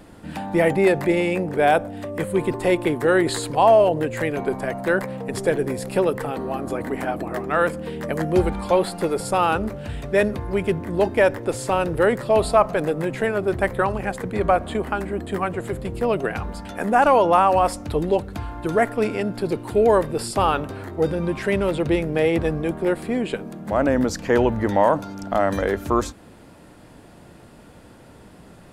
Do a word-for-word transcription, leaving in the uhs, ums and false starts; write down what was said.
The idea being that if we could take a very small neutrino detector, instead of these kiloton ones like we have on Earth, and we move it close to the sun, then we could look at the sun very close up, and the neutrino detector only has to be about two hundred, two hundred fifty kilograms. And that'll allow us to look directly into the core of the sun where the neutrinos are being made in nuclear fusion. My name is Caleb Guimar. I'm a first